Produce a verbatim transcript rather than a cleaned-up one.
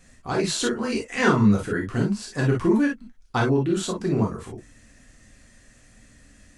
I certainly am the Fairy Prince, and to prove it, I will do something wonderful.